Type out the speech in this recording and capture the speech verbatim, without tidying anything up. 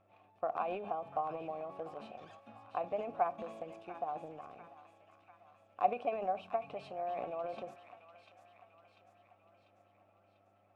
for I U Health Ball Memorial Physicians. I've been in practice since two thousand nine. I became a nurse practitioner in order to